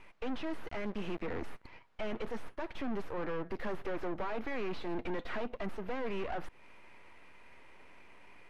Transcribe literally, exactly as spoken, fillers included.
interests, and behaviors. And it's a spectrum disorder because there's a wide variation in the type and severity of